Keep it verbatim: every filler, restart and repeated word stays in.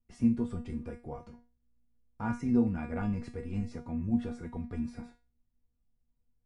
novecientos ochenta y cuatro. Ha sido una gran experiencia con muchas recompensas.